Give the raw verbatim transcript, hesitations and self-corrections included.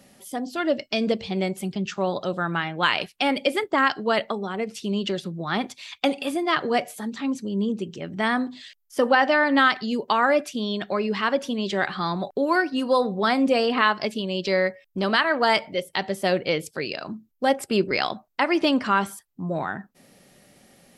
some sort of independence and control over my life. And isn't that what a lot of teenagers want? And isn't that what sometimes we need to give them? So whether or not you are a teen or you have a teenager at home, or you will one day have a teenager, no matter what, this episode is for you. Let's be real. Everything costs more.